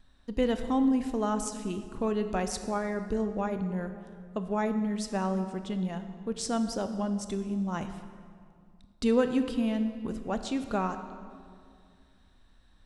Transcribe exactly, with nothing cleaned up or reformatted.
The bit of homely philosophy quoted by Squire Bill Widener of Widener's Valley, Virginia, which sums up one's duty in life. Do what you can with what you've got.